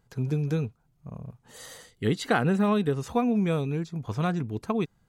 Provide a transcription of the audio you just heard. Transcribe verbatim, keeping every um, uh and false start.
등등등 어, 여의치가 않은 상황이 돼서 소강 국면을 지금 벗어나질 못하고 있습니다.